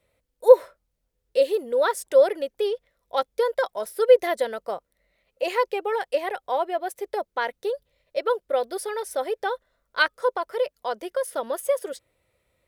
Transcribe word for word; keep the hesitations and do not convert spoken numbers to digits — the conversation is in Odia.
ଉଃ, ଏହି ନୂଆ ଷ୍ଟୋର୍ ନୀତି ଅତ୍ୟନ୍ତ ଅସୁବିଧାଜନକ। ଏହା କେବଳ ଏହାର ଅବ୍ୟବସ୍ଥିତ ପାର୍କିଂ ଏବଂ ପ୍ରଦୂଷଣ ସହିତ ଆଖପାଖରେ ଅଧିକ ସମସ୍ୟା ସୃଷ୍ଟି